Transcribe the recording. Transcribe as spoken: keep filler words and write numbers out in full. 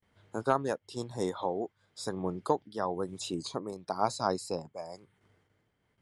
今日天氣好，城門谷游泳池出面打晒蛇餅